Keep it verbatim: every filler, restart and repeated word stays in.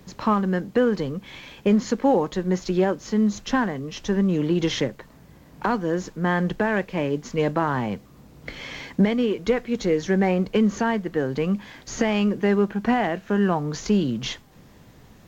Parliament building in support of Mister Yeltsin's challenge to the new leadership. Others manned barricades nearby. Many deputies remained inside the building, saying they were prepared for a long siege.